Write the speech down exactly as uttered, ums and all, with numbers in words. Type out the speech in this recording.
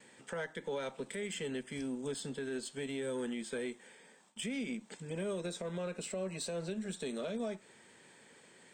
Practical application, if you listen to this video and you say, gee, you know, this harmonic astrology sounds interesting, I like